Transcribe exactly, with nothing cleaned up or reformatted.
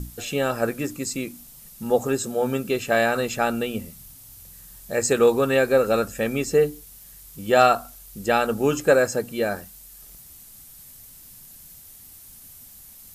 फहाशियाँ हरगिज़ किसी मुखलिस मोमिन के शायान शान नहीं हैं। ऐसे लोगों ने अगर गलतफहमी से या जानबूझकर ऐसा किया है